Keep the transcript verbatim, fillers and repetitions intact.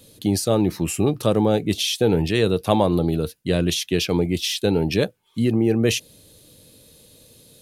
insan nüfusunun tarıma geçişten önce ya da tam anlamıyla yerleşik yaşama geçişten önce yirmi yirmi beş